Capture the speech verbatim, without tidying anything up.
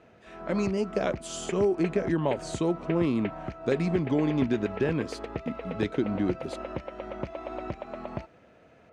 I mean, they got so, it got your mouth so clean that even going into the dentist, they couldn't do it this way.